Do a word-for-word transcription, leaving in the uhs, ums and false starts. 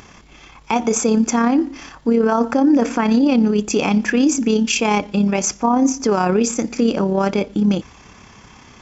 At the same time, we welcome the funny and witty entries being shared in response to our recently awarded image.